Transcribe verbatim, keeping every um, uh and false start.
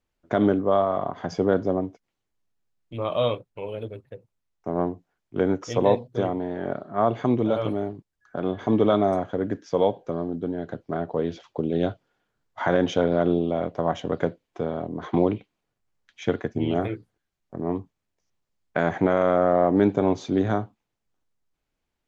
كمل بقى حاسبات زي ما انت. ما اه هو غالبا كده. تمام. لان انت اتصالات الدنيا. يعني آه الحمد لله اه. تمام. الحمد لله انا خريج اتصالات تمام. الدنيا كانت معايا كويسه في الكليه. وحاليا شغال تبع شبكات آه، محمول، شركه ما. م- تمام. احنا مينتنانس ليها.